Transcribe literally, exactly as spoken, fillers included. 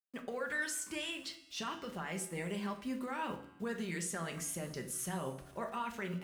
Order stage. Shopify's there to help you grow. Whether you're selling scented soap or offering